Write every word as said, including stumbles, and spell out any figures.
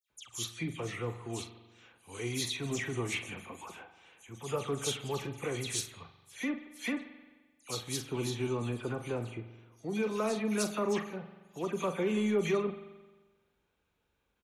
Кусты, поджав хвост. Воистину чудовищная погода. И куда только смотрит правительство. Фип, фип, посвистывали зеленые коноплянки. Умерла земля-старушка, вот и покрыли ее белым